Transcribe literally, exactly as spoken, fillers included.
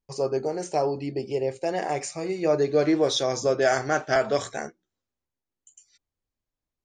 شاهزادگان سعودی به گرفتن عکسهای یادگاری با شاهزاده احمد پرداختند.